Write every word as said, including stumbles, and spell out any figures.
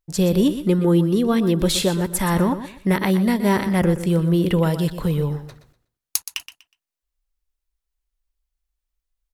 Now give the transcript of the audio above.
Njeri nĩ mũini wa nyĩmbo cia mataro na ainaga na rũthiomi rwa Gĩkũyũ.